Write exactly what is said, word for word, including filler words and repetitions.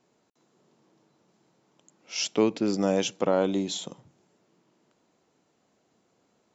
что ты знаешь про алису